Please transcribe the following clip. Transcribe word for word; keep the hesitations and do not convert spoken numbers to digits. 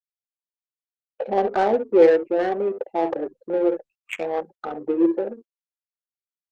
Can I hear Jeremy Paget's newest chant on Deezer?